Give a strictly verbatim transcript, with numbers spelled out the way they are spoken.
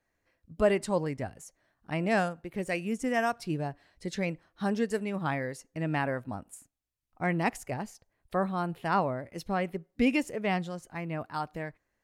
But it totally does. I know because I used it at Optiva to train hundreds of new hires in a matter of months. Our next guest, Farhan Thawer, is probably the biggest evangelist I know out there